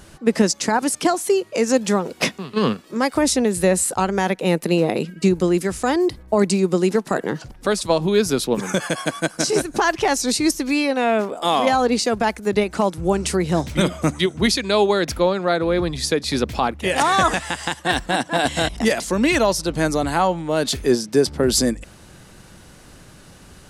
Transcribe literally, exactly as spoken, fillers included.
Because Travis Kelce is a drunk. Mm-hmm. My question is this, Automatic Anthony A. Do you believe your friend or do you believe your partner? First of all, who is this woman? She's a podcaster. She used to be in a oh. reality show back in the day called One Tree Hill. you, we should know where it's going right away when you said she's a podcaster. Yeah. Oh. Yeah, for me, it also depends on how much is this person